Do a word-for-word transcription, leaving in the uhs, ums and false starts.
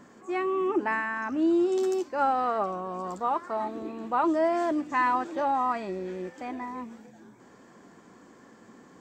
chẳng là mi có bỏ không bỏ ngân khao trôi tên nào